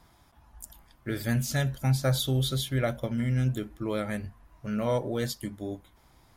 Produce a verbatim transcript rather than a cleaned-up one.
Le Vincin prend sa source sur la commune de Ploeren, au nord-ouest du bourg.